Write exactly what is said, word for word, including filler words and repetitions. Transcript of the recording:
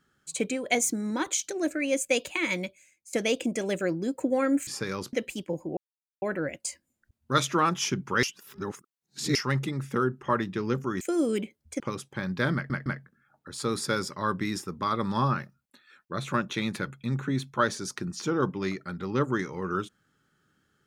to do as much delivery as they can so they can deliver lukewarm sales to the people who order it. Restaurants should break their shrinking third-party delivery food to post-pandemic, or so says Arby's The Bottom Line. Restaurant chains have increased prices considerably on delivery orders